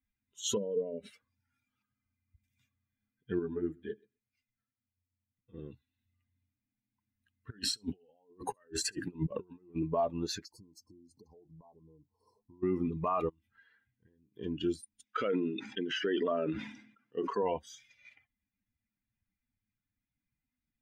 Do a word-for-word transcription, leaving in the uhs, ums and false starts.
sawed off and removed it. Um, pretty simple. All it requires is taking them, removing the bottom of the sixteen screws to hold the bottom in, removing the bottom, and, and just cutting in a straight line across.